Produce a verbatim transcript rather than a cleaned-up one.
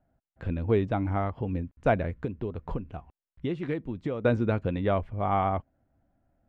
可能会让他后面带来更多的困扰。也许可以补救，但是他可能要花